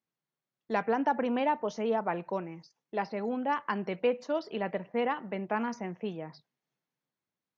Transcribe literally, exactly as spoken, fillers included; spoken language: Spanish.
La planta primera poseía balcones, la segunda antepechos y la tercera ventanas sencillas.